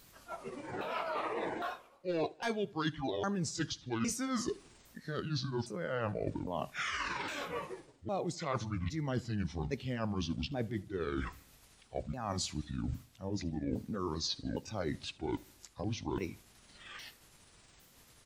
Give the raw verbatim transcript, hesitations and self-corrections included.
Or I will break your arm in six places. You can't use it as I am all day long. Well, it was time for me to do my thing in front of the cameras. It was my big day. I'll be honest with you. I was a little nervous, a little tight, but I was ready.